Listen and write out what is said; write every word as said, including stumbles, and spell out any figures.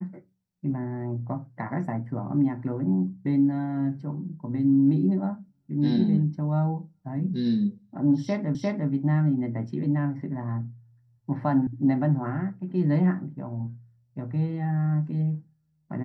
thì mà có cả các giải thưởng âm nhạc lớn bên uh, châu của bên Mỹ nữa, bên Mỹ, ừ. bên châu Âu đấy. ừ. Xét ở xét ở Việt Nam thì nền giải trí Việt Nam thực sự là một phần nền văn hóa, cái cái giới hạn kiểu kiểu cái cái gọi là